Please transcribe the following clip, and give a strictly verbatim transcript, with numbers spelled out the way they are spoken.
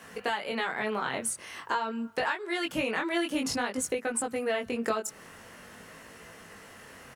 that in our own lives. Um, but I'm really keen, I'm really keen tonight to speak on something that I think God's